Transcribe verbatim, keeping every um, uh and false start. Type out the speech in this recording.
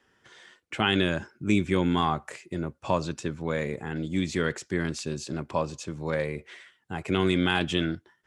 trying to leave your mark in a positive way and use your experiences in a positive way. And I can only imagine